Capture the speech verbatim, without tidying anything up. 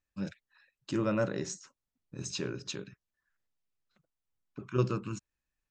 A ver, quiero ganar esto. Es chévere, es chévere. ¿Por qué lo tratas?